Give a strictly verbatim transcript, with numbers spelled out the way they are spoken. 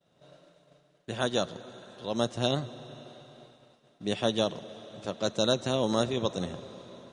بحجر، رمتها بحجر فقتلتها وما في بطنها.